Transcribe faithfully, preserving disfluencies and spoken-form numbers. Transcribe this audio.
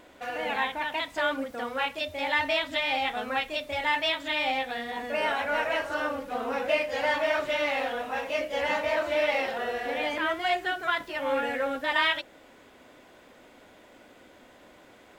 Père à quatre cents moutons, moi qui étais la bergère, moi qui étais la bergère. Père à quatre cents moutons, moi qui étais la bergère, moi qui étais la bergère. Les oiseaux partiront le long de la rive.